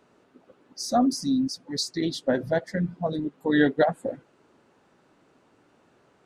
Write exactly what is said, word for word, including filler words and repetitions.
Some scenes were staged by veteran Hollywood choreographer.